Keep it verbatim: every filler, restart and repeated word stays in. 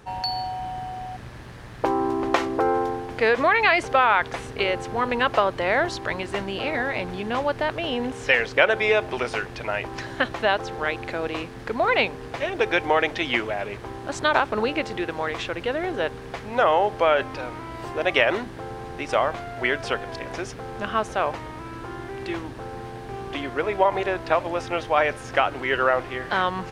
Good morning, Icebox. It's warming up out there, spring is in the air, and you know what that means. There's gonna be a blizzard tonight. That's right, Cody. Good morning. And a good morning to you, Abby. That's not often we get to do the morning show together, is it? No, but um, then again, these are weird circumstances. Now, how so? Do... Do you really want me to tell the listeners why it's gotten weird around here? Um...